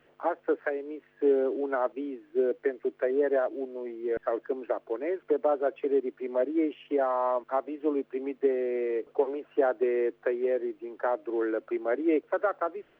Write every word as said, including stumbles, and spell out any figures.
Astăzi s-a emis un aviz pentru tăierea unui salcâm japonez pe baza cererii primăriei și a avizului primit de Comisia de Tăieri din cadrul primăriei. S-a dat aviz